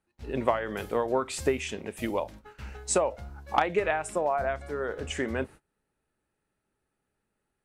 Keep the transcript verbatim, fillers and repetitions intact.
environment or a workstation, if you will. So I get asked a lot after a treatment,